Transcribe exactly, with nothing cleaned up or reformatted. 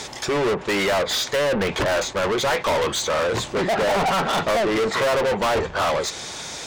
two of the outstanding cast members, I call them stars, but uh, of the incredible Mike Powers.